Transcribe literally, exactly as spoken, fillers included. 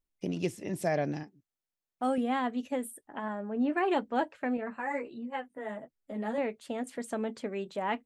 Can you get some insight on that? Oh, yeah, because um, when you write a book from your heart, you have the another chance for someone to reject